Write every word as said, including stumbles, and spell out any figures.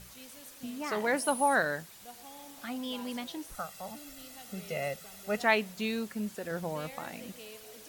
Yes. So where's the horror? I mean, we mentioned purple. We did, which I do consider horrifying.